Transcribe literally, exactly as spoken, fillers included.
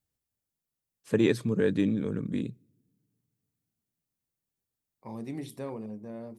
فريق اسمه الرياضيين الأولمبيين. هو دي مش دولة، ده